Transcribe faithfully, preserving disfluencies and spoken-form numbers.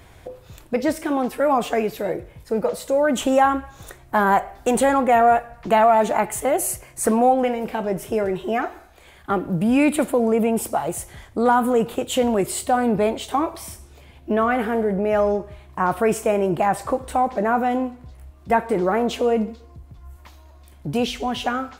But just come on through, I'll show you through. So we've got storage here, uh, internal gar garage access, some more linen cupboards here and here. Um, beautiful living space, lovely kitchen with stone bench tops, nine hundred mil uh, freestanding gas cooktop and oven, ducted range hood, dishwasher,